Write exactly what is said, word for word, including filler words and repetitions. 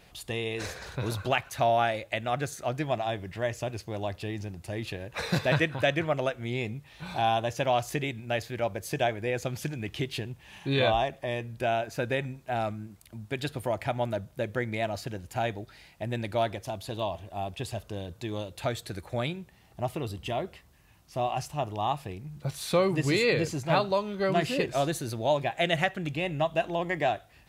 upstairs. It was black tie, and I just I didn't want to overdress. I just wear like jeans and a t-shirt. They did they didn't want to let me in. Uh, they said, "Oh, sit in." And they said, "Oh, but sit over there." So I'm sitting in the kitchen, yeah. right? And uh, so then, um, but just before I come on, they they bring me out. I sit at the table, and then the guy gets up and says, "Oh, uh, just have to do a toast to the Queen." And I thought it was a joke. So I started laughing. That's so this weird. Is, this is no, How long ago no was shit. this? Oh, this is a while ago. And it happened again not that long ago.